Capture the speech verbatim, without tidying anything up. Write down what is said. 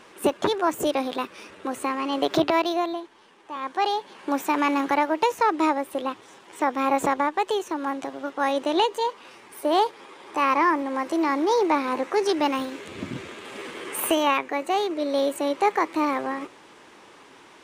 सेठी बसी रहिला। मूषा माने देखि डरी गले। तापरे मूषा मानकर गोटे सभा बसिला। सभार सभापति समंत को कहीदेले जे से तार अनुमति न नहीं बाहर को जीवे नहीं। से आग जाई बिलेई सहित कथा हवा।